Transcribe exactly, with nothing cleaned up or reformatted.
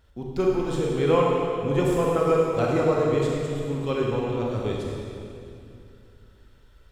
উত্তরপ্রদেশের মেরঠ, মুজফফরনগর, গাজিয়াবাদে বেশ কিছু স্কুল কলেজ বন্ধ রাখা হয়েছে।